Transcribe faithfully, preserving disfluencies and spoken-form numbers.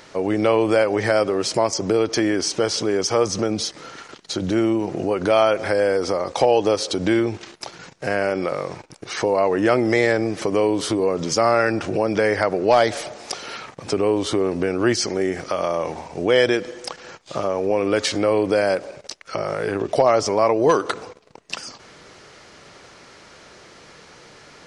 We know that we have the responsibility, especially as husbands, to do what God has uh, called us to do. And uh, for our young men, for those who are desiring to one day have a wife, to those who have been recently uh, wedded, I uh, want to let you know that uh, it requires a lot of work.